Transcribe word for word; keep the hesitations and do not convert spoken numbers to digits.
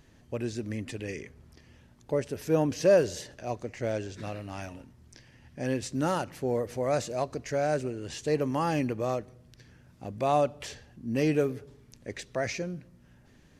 What does it mean today? Of course, the film says Alcatraz is not an island. And it's not. For, for us, Alcatraz was a state of mind about, about Native expression,